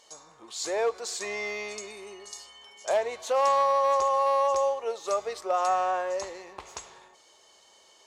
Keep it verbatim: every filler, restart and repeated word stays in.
who sailed the seas, and he told us of his life.